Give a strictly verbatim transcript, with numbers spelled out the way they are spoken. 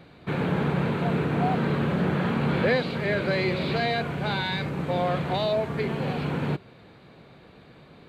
This is a sad time for all people.